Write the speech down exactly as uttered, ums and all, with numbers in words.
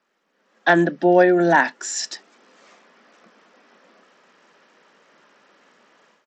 and the boy relaxed.